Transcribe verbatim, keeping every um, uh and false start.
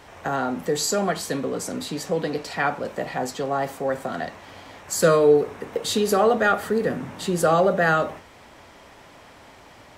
Um, there's so much symbolism. She's holding a tablet that has July fourth on it. So she's all about freedom. She's all about